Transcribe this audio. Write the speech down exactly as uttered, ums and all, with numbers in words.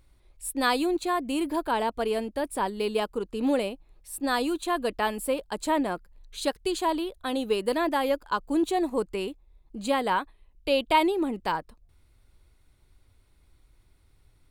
स्नायूंच्या दीर्घकाळापर्यंत चाललेल्या कृतीमुळे स्नायूच्या गटांचे अचानक, शक्तिशाली आणि वेदनादायक आकुंचन होते, ज्याला टेटॅनी म्हणतात.